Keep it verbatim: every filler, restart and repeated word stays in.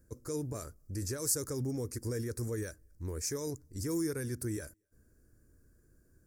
Kalba – didžiausia kalbų mokykla Lietuvoje. Nuo šiol jau yra Alytuje.